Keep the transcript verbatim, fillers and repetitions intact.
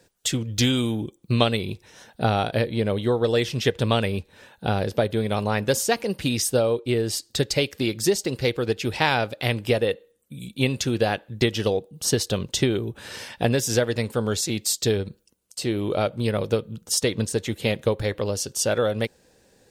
to do money, uh, you know, your relationship to money uh, is by doing it online. The second piece, though, is to take the existing paper that you have and get it into that digital system too. And this is everything from receipts to, to uh, you know, the statements that you can't go paperless, et cetera. And make